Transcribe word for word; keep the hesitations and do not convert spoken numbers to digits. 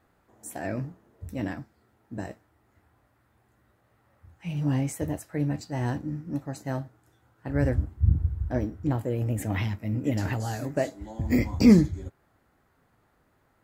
So, you know, but anyway, so that's pretty much that. And of course, they'll, I'd rather, I mean, not that anything's going to happen, you know, hello, but